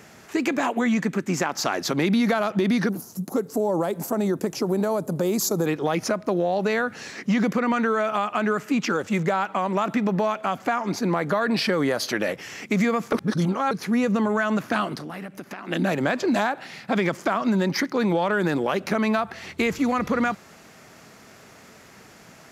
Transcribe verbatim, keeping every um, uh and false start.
Think about where you could put these outside. So maybe you got, a, maybe you could put four right in front of your picture window at the base so that it lights up the wall there. You could put them under a, uh, under a feature. If you've got, um, a lot of people bought uh, fountains in my garden show yesterday. If you have a, you know, three of them around the fountain to light up the fountain at night. Imagine that, having a fountain and then trickling water and then light coming up. If you want to put them out